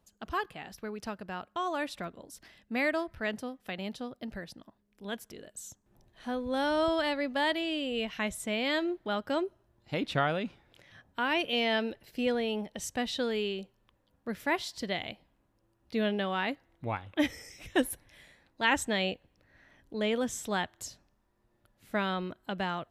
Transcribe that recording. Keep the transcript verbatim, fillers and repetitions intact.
a podcast where we talk about all our struggles, marital, parental, financial, and personal. Let's do this. Hello, everybody. Hi, Sam. Welcome. Hey, Charlie. I am feeling especially refreshed today. Do you want to know why? Why? Because last night, Layla slept from about